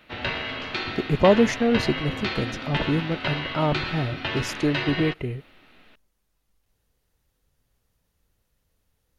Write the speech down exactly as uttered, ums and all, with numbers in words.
The evolutionary significance of human unarmed hair is still debated.